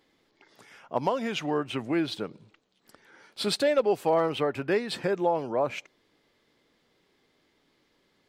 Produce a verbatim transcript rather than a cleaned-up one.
Among his words of wisdom, sustainable farms are today's headlong rush